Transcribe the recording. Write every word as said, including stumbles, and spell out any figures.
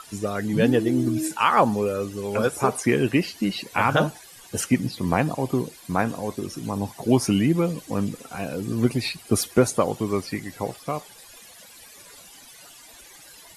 sagen. Die werden ja denken, du bist arm oder so. Also partiell du? Richtig, aber Aha. es geht nicht um mein Auto. Mein Auto ist immer noch große Liebe und also wirklich das beste Auto, das ich je gekauft habe.